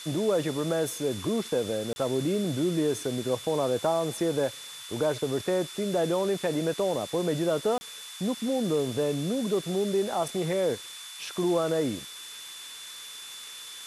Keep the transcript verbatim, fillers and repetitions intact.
Dua që përmes grushteve në tavolinë mbylljes së mikrofonave tanë si edhe nuk është të vërtet ti ndalonin fjalimet tona, por megjithatë nuk mundën dhe nuk do të mundin asnjëherë, shkruan ai.